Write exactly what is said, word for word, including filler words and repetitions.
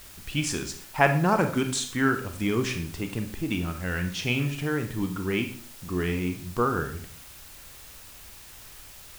The pieces, had not a good spirit of the ocean taken pity on her and changed her into a great gray bird.